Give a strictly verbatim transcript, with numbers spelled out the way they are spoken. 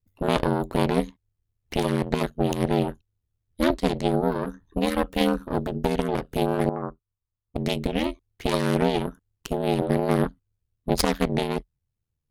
me oo kwede tyen adek wiye aryo. Ento i dye wor mito piny obedo lapiny manok. Digri pyera aryo ki wiye manok. Ncaka dege